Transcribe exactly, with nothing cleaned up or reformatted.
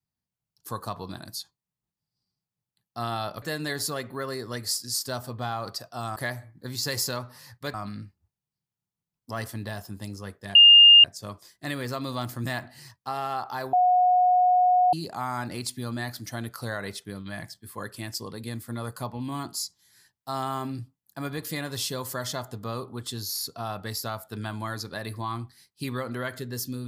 for a couple of minutes. Uh, then there's like really like stuff about, uh, okay, if you say so, but, um, life and death and things like that. So anyways, I'll move on from that. Uh, I on H B O Max. I'm trying to clear out H B O Max before I cancel it again for another couple months. Um, I'm a big fan of the show Fresh Off the Boat, which is, uh, based off the memoirs of Eddie Huang. He wrote and directed this movie.